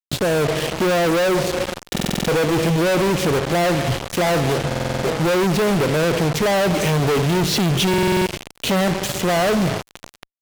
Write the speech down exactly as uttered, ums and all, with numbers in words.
So here I was, put everything ready for the flag, flag raising, the American flag, and the U C G camp flag.